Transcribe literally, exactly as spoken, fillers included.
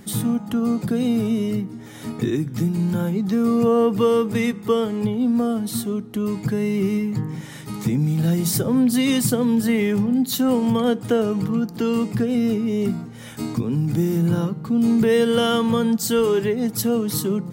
सुटुकै एक दिन आइदेऊ अब विपनीमा सुटुकै तिमीलाई सम्झी सम्झी हुन्छु म त भुतुकै कुन बेला कुन बेला मन चोरेछौ सुट